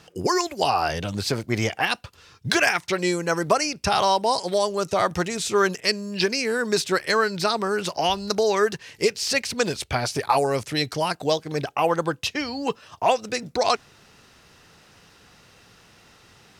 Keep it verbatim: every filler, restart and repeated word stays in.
worldwide on the Civic Media app. Good afternoon, everybody. Todd Alma, along with our producer and engineer, Mister Aaron Zommers, on the board. It's six minutes past the hour of three o'clock. Welcome into hour number two of the big broad.